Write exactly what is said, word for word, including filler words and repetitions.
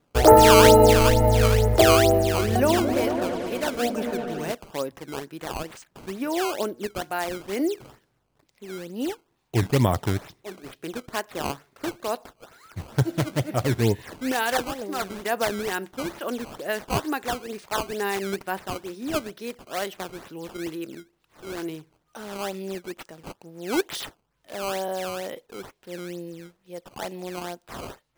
Hallo, hier ist das pädagogische Duett. Heute mal wieder als Trio und mit dabei sind Leonie und der Markus. Und ich bin die Katja. Grüß Gott. Hallo. Na, da sind wir wieder bei mir am Tisch und ich äh, starte mal gleich in die Frage hinein, mit was seid ihr hier? Wie geht's euch? Was ist los im Leben? Leonie? Äh, mir geht's ganz gut. Äh, ich bin jetzt einen Monat